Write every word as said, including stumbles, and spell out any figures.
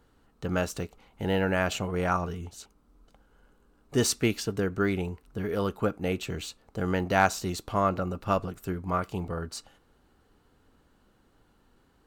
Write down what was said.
domestic, and international realities. This speaks of their breeding, their ill-equipped natures, their mendacities pawned on the public through mockingbirds,